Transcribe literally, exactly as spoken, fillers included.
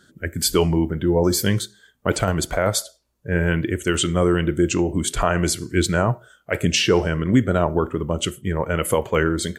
I can still move and do all these things. My time is past. And if there's another individual whose time is is now, I can show him. And we've been out and worked with a bunch of, you know, N F L players and